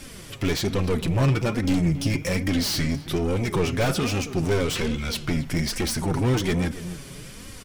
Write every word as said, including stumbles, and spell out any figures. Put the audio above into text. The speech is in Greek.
Στο πλαίσιο των δοκιμών μετά την κλινική έγκριση του, ο Νίκος Γκάτσος, ο σπουδαίος Έλληνας ποιητής και στιχουργός, γεννιέται